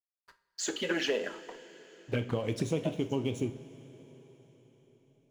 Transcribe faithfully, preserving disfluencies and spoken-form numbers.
ce qui le gère. D'accord, et c'est ça qui te fait progresser?